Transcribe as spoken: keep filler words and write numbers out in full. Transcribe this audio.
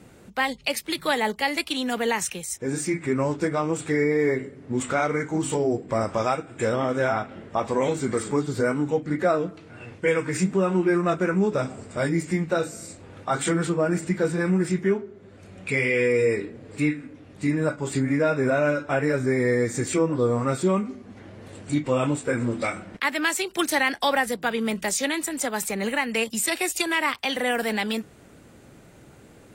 Explicó el alcalde Quirino Velázquez. Es decir, que no tengamos que buscar recursos para pagar, que a patronos y presupuestos será muy complicado, pero que sí podamos ver una permuta. Hay distintas acciones urbanísticas en el municipio que tienen la posibilidad de dar áreas de cesión o de donación y podamos permutar. Además, se impulsarán obras de pavimentación en San Sebastián el Grande y se gestionará el reordenamiento